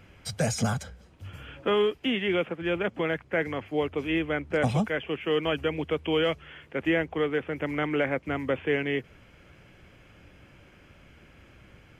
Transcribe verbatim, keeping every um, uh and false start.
Teslát? Ö, így igaz, hát ugye az Apple-nek tegnap volt az évente Aha. szokásos ö, nagy bemutatója, tehát ilyenkor azért szerintem nem lehet nem beszélni